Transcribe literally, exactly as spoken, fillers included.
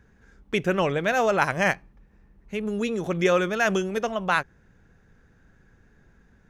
ปิดถนนเลยไหมล่ะวันหลังอ่ะให้มึงวิ่งอยู่คนเดียวเลยไหมล่ะมึงไม่ต้องลำบาก